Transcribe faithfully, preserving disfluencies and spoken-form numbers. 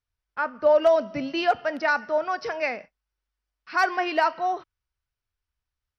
अब दोनों दिल्ली और पंजाब दोनों जगह हर महिला को